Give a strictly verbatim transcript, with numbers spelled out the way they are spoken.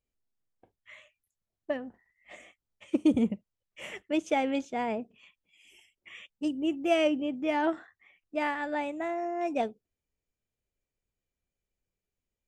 แบบไม่ใช่ไม่ใช่อีกนิดเดียวอีกนิดเดียวยาอะไรนะอยาก